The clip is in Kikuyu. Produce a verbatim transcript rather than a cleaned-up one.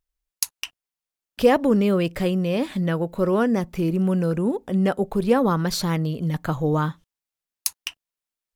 Kiambu nĩ ũĩkaine na gũkorwo na tĩĩri mũnoru na ũkũria wa macani na kahũa.